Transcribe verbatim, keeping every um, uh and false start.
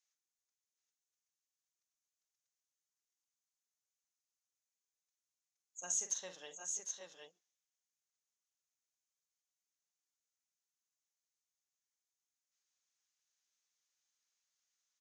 Ça, c'est très vrai, ça, c'est très vrai.